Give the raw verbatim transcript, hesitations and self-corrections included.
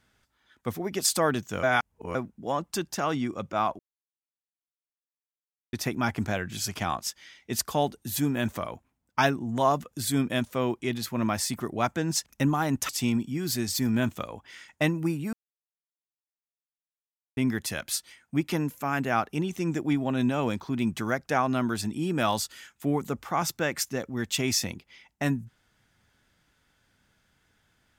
Before we get started, though, I want to tell you about to take my competitors' accounts. It's called ZoomInfo. I love ZoomInfo. It is one of my secret weapons, and my entire team uses ZoomInfo. And we use fingertips. We can find out anything that we want to know, including direct dial numbers and emails for the prospects that we're chasing. And